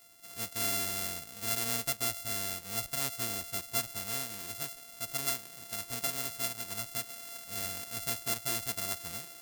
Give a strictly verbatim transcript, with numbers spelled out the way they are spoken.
y que diariamente pues eh, muestran su, su esfuerzo, ¿no? Y eso es la forma que la gente de la universidad reconoce eh, ese esfuerzo y ese trabajo, ¿no?